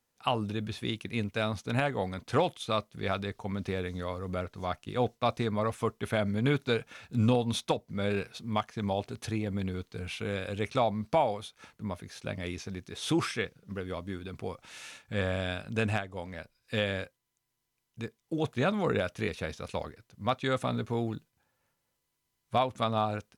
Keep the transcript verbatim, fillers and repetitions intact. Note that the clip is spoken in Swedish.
aldrig besviken, inte ens den här gången, trots att vi hade kommentering jag och Roberto Vacchi i åtta timmar och fyrtiofem minuter nonstop med maximalt tre minuters eh, reklampaus då man fick slänga i sig lite sushi, blev jag bjuden på eh, den här gången. Eh, det, återigen var det där trekejsarslaget. Mathieu van der Poel, Wout van Aert,